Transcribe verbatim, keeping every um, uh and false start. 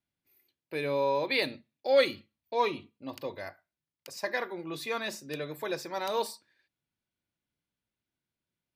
Pero bien, hoy, hoy nos toca sacar conclusiones de lo que fue la semana dos.